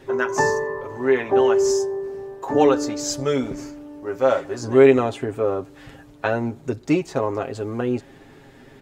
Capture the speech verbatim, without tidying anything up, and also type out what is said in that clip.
And that's a really nice quality, smooth reverb, isn't it? Really nice reverb, and the detail on that is amazing.